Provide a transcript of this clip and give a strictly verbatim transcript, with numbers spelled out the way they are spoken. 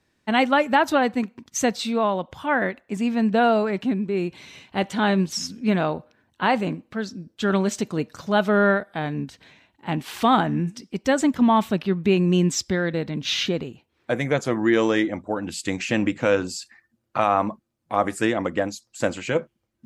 And I like, that's what I think sets you all apart, is even though it can be at times, you know, I think pers- journalistically clever and and fun, it doesn't come off like you're being mean-spirited and shitty. I think that's a really important distinction because um, obviously I'm against censorship.